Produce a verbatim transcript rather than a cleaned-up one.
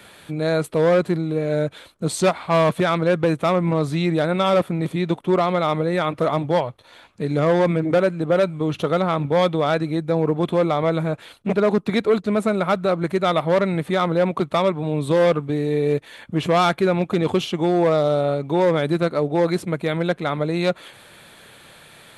الناس، طورت ال- الصحة، في عمليات بقت تتعمل بمناظير. يعني أنا أعرف إن في دكتور عمل عملية عن طريق عن بعد، اللي هو من بلد لبلد واشتغلها عن بعد وعادي جدا، والروبوت هو اللي عملها. أنت لو كنت جيت قلت مثلا لحد قبل كده على حوار إن في عملية ممكن تتعمل بمنظار ب- بشعاع كده، ممكن يخش جوه جوه معدتك أو جوه جسمك يعمل لك العملية.